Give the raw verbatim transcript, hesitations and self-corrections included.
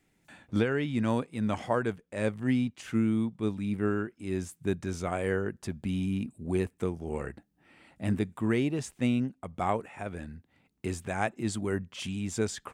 Larry, you know, in the heart of every true believer is the desire to be with the Lord. And the greatest thing about heaven is that is where Jesus